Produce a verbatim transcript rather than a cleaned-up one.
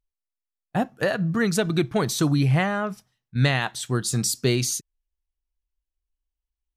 That, that brings up a good point. So we have maps where it's in space.